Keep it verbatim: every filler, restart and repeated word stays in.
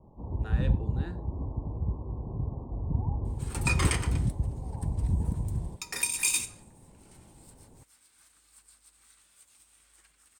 na Apple, né?